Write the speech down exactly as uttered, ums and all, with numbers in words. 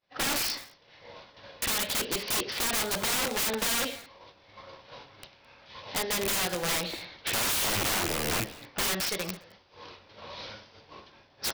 Cross. Try to keep your feet flat on the bar one way, and then the other way. I'm sitting.